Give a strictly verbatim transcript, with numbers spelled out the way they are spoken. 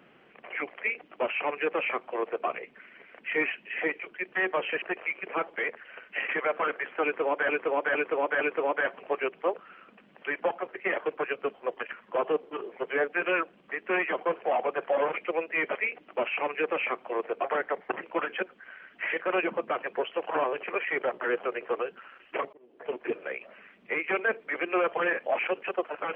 চুক্তি বা সমঝোতা স্বাক্ষর হতে পারে। সেই চুক্তিতে বা শেষে কি কি থাকবে সে ব্যাপারে বিস্তারিতভাবে আলিতভাবে আলিতভাবে আলিতভাবে এখন পর্যন্ত দুই পক্ষ থেকে এখন পর্যন্ত গত দু একদিনের ভিতরেই যখন আমাদের পররাষ্ট্রমন্ত্রী এফি বা সমঝোতা স্বাক্ষর হতে তারপর একটা ফোন করেছেন, সেখানে যখন তাকে প্রশ্ন করা হয়েছিল সেই ব্যাপারে তিনি কোনো উত্তর দেন নাই। এই জন্য বিভিন্ন ব্যাপারে অস্বচ্ছতা থাকার